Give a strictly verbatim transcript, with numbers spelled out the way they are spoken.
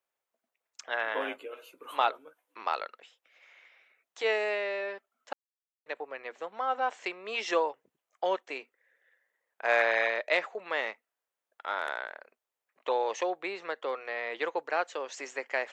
Μπορεί ε, και όχι, προχωράμε. Μάλλον όχι. Και την επόμενη εβδομάδα θυμίζω ότι ε, έχουμε ε, το showbiz με τον ε, Γιώργο Μπράτσο στις δεκαεφτά